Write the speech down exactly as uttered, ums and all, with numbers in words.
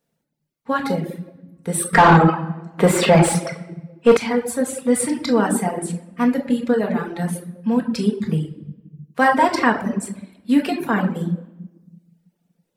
What if this calm, this rest, it helps us listen to ourselves and the people around us more deeply? While that happens, you can find me